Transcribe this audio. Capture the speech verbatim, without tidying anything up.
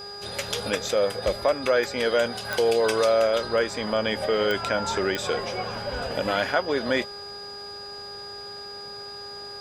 And it's a, a fundraising event for uh, raising money for cancer research. And I have with me